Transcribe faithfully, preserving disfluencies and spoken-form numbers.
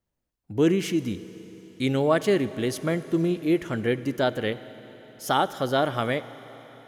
बरीशी दी. इनोवाचें रिप्लेसमँट तुमी eight hundred दितात रे? सात हजार हांवें